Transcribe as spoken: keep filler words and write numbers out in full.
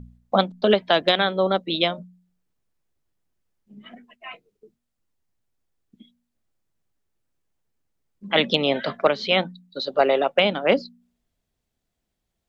¿Cuánto le estás ganando a una pijama? Al quinientos por ciento. Entonces vale la pena, ¿ves?